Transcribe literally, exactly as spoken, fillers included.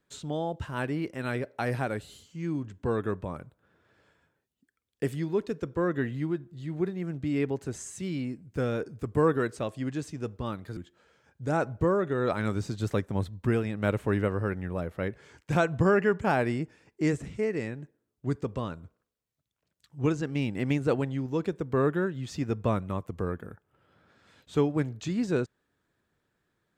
small patty and I, I had a huge burger bun. If you looked at the burger, you would you wouldn't even be able to see the the burger itself. You would just see the bun, because that burger, I know this is just like the most brilliant metaphor you've ever heard in your life, right? That burger patty is hidden with the bun. What does it mean? It means that when you look at the burger, you see the bun, not the burger. So when Jesus